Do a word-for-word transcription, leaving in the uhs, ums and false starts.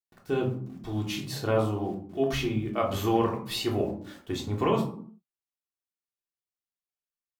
как-то получить сразу общий обзор всего. То есть не просто